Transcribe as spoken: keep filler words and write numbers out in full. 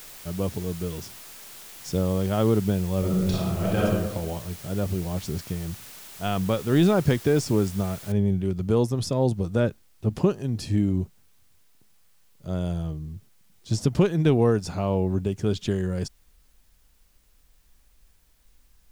my Buffalo Bills. So like I would have been eleven. I definitely recall, like I definitely watched this game. Um, but the reason I picked this was not anything to do with the Bills themselves, but that to put into, um, just to put into words how ridiculous Jerry Rice